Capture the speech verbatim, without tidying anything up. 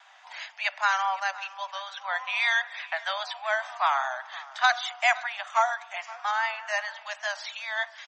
Be upon all thy people, those who are near and those who are far. Touch every heart and mind that is with us here